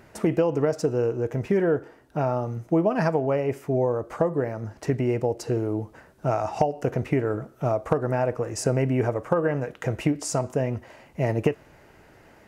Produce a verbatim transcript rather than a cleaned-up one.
As we build the rest of the, the computer, um, we want to have a way for a program to be able to uh, halt the computer uh, programmatically. So maybe you have a program that computes something and it gets